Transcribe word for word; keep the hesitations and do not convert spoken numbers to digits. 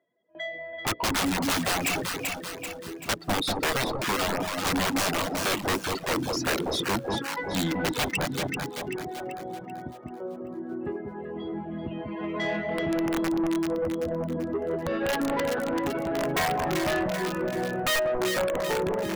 Atmosfera w sercu i otoczeniu.